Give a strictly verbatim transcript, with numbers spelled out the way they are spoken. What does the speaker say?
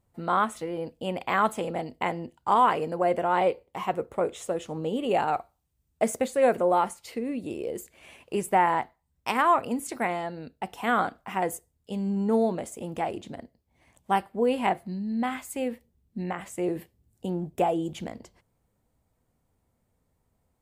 mastered in, in our team and, and I, in the way that I have approached social media, especially over the last two years, is that our Instagram account has enormous engagement. Like, we have massive, massive engagement.